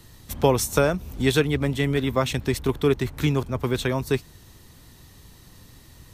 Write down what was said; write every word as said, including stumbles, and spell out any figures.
w Polsce, jeżeli nie będziemy mieli właśnie tej struktury tych klinów napowietrzających